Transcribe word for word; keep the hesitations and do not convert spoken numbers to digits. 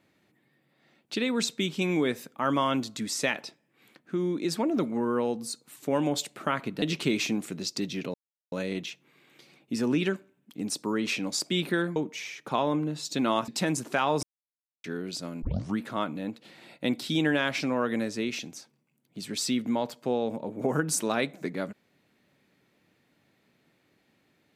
Today we're speaking with Armand Doucet, who is one of the world's foremost practitioners in education for this digital age. He's a leader, inspirational speaker, coach, columnist, and author. Tens of thousands of lectures on every continent and key international organizations. He's received multiple awards like the Governor